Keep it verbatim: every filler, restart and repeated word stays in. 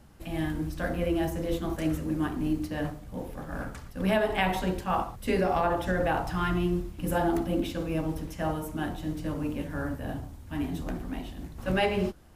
and start getting us additional things that we might need to pull for her. So we haven't actually talked to the auditor about timing, because I don't think she'll be able to tell us much until we get her the financial information. So maybe